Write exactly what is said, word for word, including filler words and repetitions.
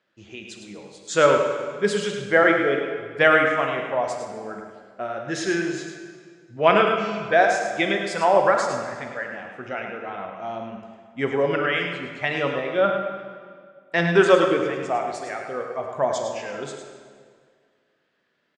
He hates wheels. So this was just very good, very funny across the board. Uh, this is one of the best gimmicks in all of wrestling, I think, right now for Johnny Gargano. Um, you have Roman Reigns, you have Kenny Omega, and there's other good things, obviously, out there across all shows.